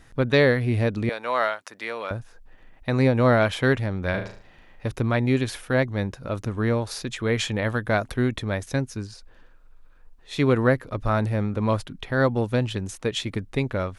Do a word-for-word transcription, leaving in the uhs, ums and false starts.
But there he had Leonora to deal with, and Leonora assured him that, if the minutest fragment of the real situation ever got through to my senses, she would wreak upon him the most terrible vengeance that she could think of.